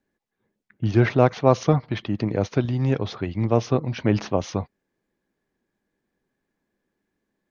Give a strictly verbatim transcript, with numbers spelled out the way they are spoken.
Niederschlagswasser besteht in erster Linie aus Regenwasser und Schmelzwasser.